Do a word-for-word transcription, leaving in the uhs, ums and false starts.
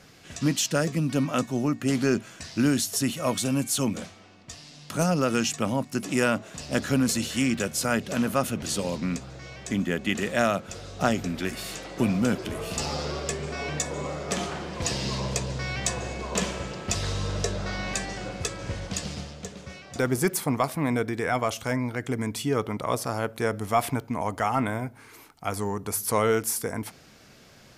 Mit steigendem Alkoholpegel löst sich auch seine Zunge. Prahlerisch behauptet er, er könne sich jederzeit eine Waffe besorgen. In der D D R eigentlich unmöglich. Der Besitz von Waffen in der D D R war streng reglementiert und außerhalb der bewaffneten Organe, also des Zolls, der N